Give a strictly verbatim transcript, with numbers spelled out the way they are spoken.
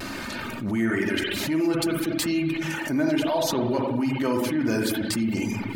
weary. There's cumulative fatigue, and then there's also what we go through that is fatiguing.